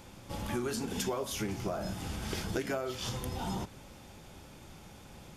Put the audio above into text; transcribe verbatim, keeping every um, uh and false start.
who isn't a twelve string player, they go,